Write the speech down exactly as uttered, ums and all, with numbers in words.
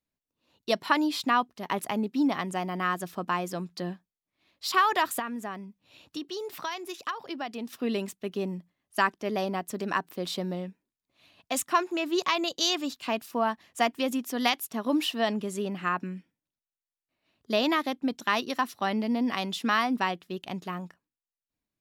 Ihr Pony schnaubte, als eine Biene an seiner Nase vorbeisummte. »Schau doch, Samson, die Bienen freuen sich auch über den Frühlingsbeginn«, sagte Lena zu dem Apfelschimmel. »Es kommt mir wie eine Ewigkeit vor, seit wir sie zuletzt herumschwirren gesehen haben.« Lena ritt mit drei ihrer Freundinnen einen schmalen Waldweg entlang.